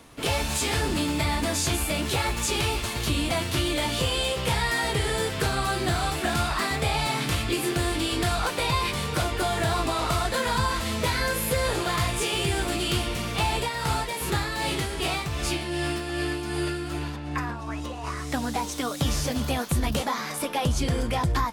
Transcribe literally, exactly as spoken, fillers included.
みんなの視線キャッチ、キラキラ光るこのフロアでリズムに乗って心も踊ろう。ダンスは自由に笑顔でスマイルゲッチュー。友達と一緒に手をつなげば世界中がパーティー